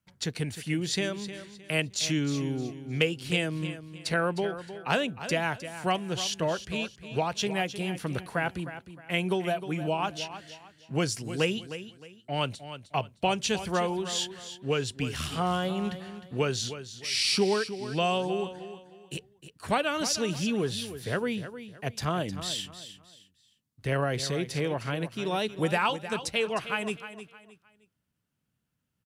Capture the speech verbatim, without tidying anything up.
to confuse him and to make him terrible. I think Dak, from the start, Pete, watching that game from the crappy angle that we watch, was late on a bunch of throws, was behind, was short, low. Quite honestly, he was very, at times, dare I say, Taylor Heinicke-like, without the Taylor Heinicke